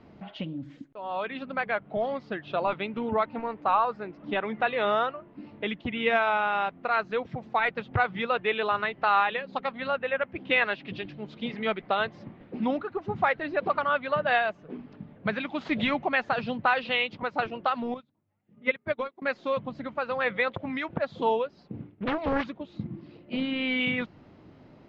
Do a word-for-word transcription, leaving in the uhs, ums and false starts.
Então, a origem do Mega Concert, ela vem do Rocky mil, que era um italiano. Ele queria trazer o Foo Fighters pra vila dele lá na Itália, só que a vila dele era pequena, acho que tinha tipo uns quinze mil habitantes. Nunca que o Foo Fighters ia tocar numa vila dessa. Mas ele conseguiu começar a juntar gente, começar a juntar música. E ele pegou e começou, conseguiu fazer um evento com mil pessoas, mil músicos. E